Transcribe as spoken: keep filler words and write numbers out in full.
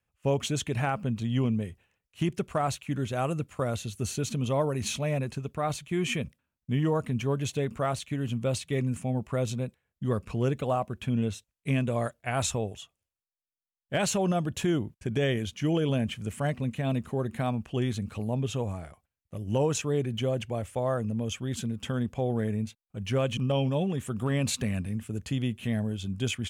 Folks, this could happen to you and me. Keep the prosecutors out of the press as the system is already slanted to the prosecution. New York and Georgia state prosecutors investigating the former president, you are political opportunists and are assholes. Asshole number two today is Julie Lynch of the Franklin County Court of Common Pleas in Columbus, Ohio. The lowest rated judge by far in the most recent attorney poll ratings, a judge known only for grandstanding for the T V cameras and disrespect